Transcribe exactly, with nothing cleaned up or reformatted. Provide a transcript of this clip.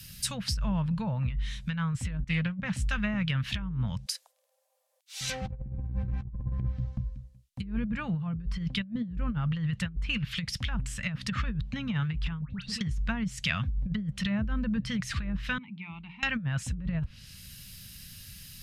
Tuffs avgång, men anser att det är den bästa vägen framåt. I Örebro har butiken Myrorna blivit en tillflyktsplats efter skjutningen vid Campus Isbergska. Biträdande butikschefen Gade Hermes berättar